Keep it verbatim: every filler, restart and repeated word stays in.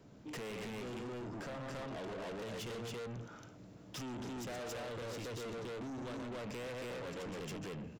they will come, come our attention through the child care, especially who want to care for their children.